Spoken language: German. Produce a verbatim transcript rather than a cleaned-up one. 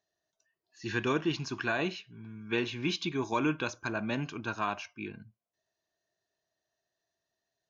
Sie verdeutlichen zugleich, welche wichtige Rolle das Parlament und der Rat spielen.